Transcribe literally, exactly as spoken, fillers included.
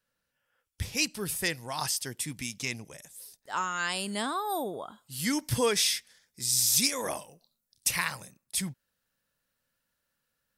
paper-thin roster to begin with. I know. You push zero talent to